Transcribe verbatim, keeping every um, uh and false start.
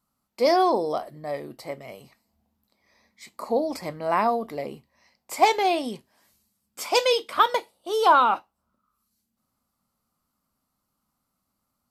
Still no Timmy. She called him loudly. Timmy! Timmy, come here!